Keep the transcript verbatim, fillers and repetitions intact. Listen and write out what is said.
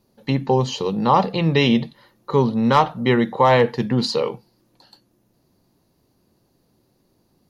People should not, indeed could not be required to do so.